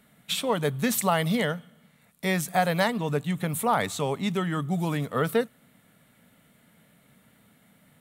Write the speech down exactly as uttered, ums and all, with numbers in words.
sure that this line here is at an angle that you can fly. So either you're Googling Earth it,